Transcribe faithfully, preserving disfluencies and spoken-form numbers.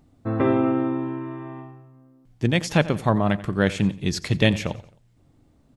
The next type of harmonic progression is cadential.